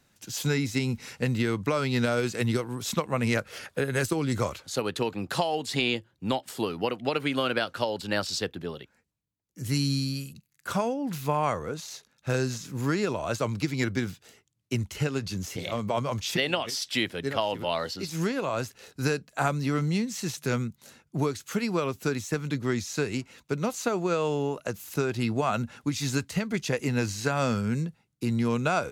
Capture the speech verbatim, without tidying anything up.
sneezing and you're blowing your nose and you've got snot running out, and that's all you got. So we're talking colds here, not flu. What, what have we learned about colds and our susceptibility? The cold virus has realised, I'm giving it a bit of intelligence here. Yeah. I'm, I'm, I'm They're not it. stupid, They're cold not stupid. viruses. It's realised that um, your immune system works pretty well at thirty-seven degrees C, but not so well at thirty-one, which is the temperature in a zone in your nose.